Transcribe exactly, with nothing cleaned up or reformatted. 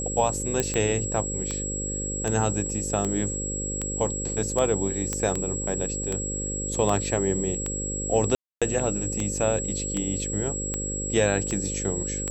O aslında şeye hitapmış. Hani Hazreti İsa'nın bir portresi var ya, bu Hristiyanların paylaştığı son akşam yemeği. Orada sadece Hazreti İsa içkiyi içmiyor. Diğer herkes içiyormuş.